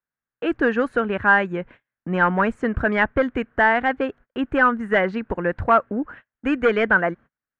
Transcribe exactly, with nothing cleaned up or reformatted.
est toujours sur les rails. Néanmoins, si une première pelletée de terre avait été envisagée pour le trois août, des délais dans la